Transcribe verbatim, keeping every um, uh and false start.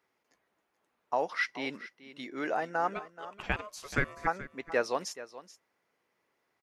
Auch stehen die Öleinnahmen im Zusammenhang mit der sonst